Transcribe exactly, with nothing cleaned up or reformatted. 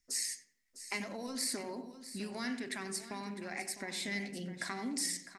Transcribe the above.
And also, you want to transform your expression in counts